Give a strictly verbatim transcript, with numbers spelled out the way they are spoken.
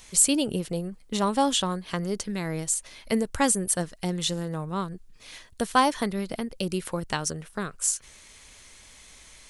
The preceding evening, Jean Valjean handed to Marius, in the presence of M. Gillenormand, the five hundred and eighty-four thousand francs.